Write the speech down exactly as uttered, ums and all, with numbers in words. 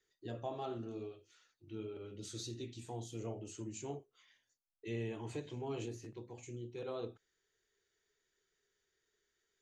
Il y a pas mal de, de, de sociétés qui font ce genre de solution. Et en fait, moi, j'ai cette opportunité-là